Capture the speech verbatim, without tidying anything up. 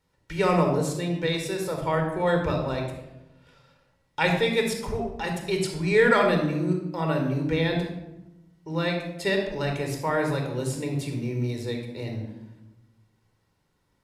be on a listening basis of hardcore, but like I think it's cool. It's weird on a new on a new band like tip, like as far as like listening to new music and